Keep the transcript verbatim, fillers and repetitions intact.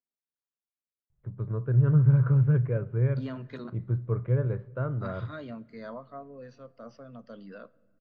que pues no tenían otra cosa que hacer Y aunque la, y pues porque era el estándar. ajá, y aunque ha bajado esa tasa de natalidad,